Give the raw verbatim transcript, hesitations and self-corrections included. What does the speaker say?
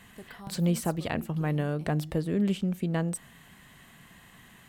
Zunächst habe ich einfach meine ganz persönlichen Finanzen